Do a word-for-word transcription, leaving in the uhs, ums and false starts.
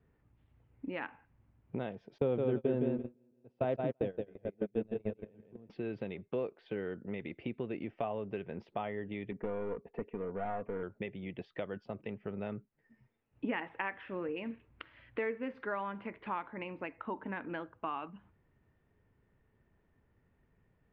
Yeah. Nice. So have so there been, been aside from therapy, have there been any other influences, any books or maybe people that you followed that have inspired you to go a particular route, or maybe you discovered something from them? Yes, actually. There's this girl on TikTok, her name's like Coconut Milk Bob.